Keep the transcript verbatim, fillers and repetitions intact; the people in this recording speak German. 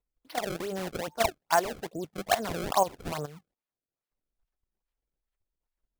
und denen derzeit alle so gut miteinander auskommen.